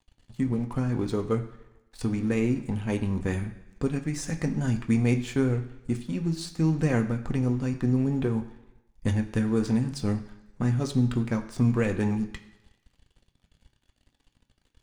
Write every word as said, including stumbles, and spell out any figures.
The hue and cry was over, so we lay in hiding there. But every second night we made sure if he was still there by putting a light in the window, and if there was an answer, my husband took out some bread and meat.